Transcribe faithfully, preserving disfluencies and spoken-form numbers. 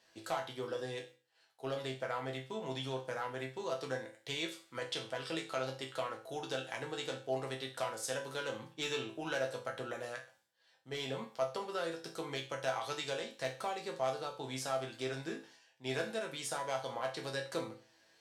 காட்டியுள்ளது. குழந்தை பராமரிப்பு, முதியோர் பராமரிப்பு, அத்துடன் டேவ் மற்றும் பல்கலைக்கழகத்திற்கான கூடுதல் அனுமதிகள் போன்றவற்றிற்கான செலவுகளும் இதில் உள்ளடக்கப்பட்டுள்ளன. மேலும் பத்தொன்பதாயிரத்துக்கும் மேற்பட்ட அகதிகளை தற்காலிக பாதுகாப்பு விசாவில் இருந்து நிரந்தர விசாவாக மாற்றுவதற்கும்